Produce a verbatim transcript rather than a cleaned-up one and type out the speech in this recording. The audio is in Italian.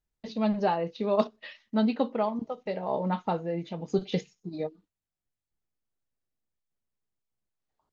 piace mangiare, il cibo, non dico pronto, però una fase, diciamo, successiva.